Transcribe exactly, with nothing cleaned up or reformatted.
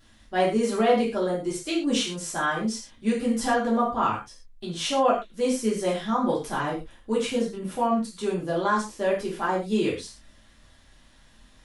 By these radical and distinguishing signs, you can tell them apart. In short, this is a humble type which has been formed during the last thirty-five years.